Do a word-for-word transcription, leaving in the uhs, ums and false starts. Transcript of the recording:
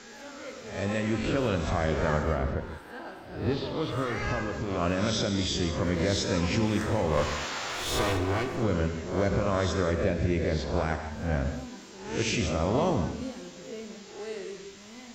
And then you kill an entire demographic. This was heard publicly on M S N B C from a guest named Julie Kohler, saying white women weaponize their identity against black men. But she's not alone.